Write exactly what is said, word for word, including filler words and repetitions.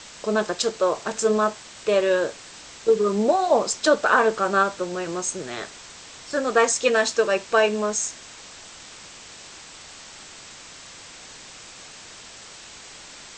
こうなんかちょっと集まってる部分もちょっとあるかなと思いますね。そういうの大好きな人がいっぱいいます。